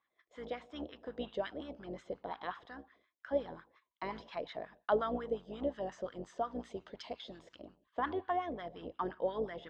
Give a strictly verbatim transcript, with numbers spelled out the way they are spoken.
suggesting it could be jointly administered by AFTA, CLIA, and Cato, along with a universal insolvency protection scheme funded by a levy on all leisure